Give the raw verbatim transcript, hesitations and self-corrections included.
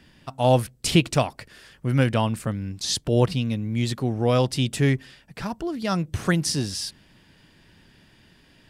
of TikTok. We've moved on from sporting and musical royalty to a couple of young princes